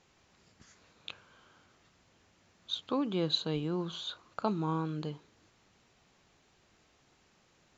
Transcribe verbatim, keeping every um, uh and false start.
студия союз команды